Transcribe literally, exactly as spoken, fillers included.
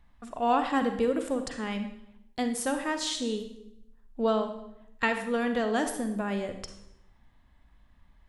We've all had a beautiful time, and so has she. Well, I've learned a lesson by it.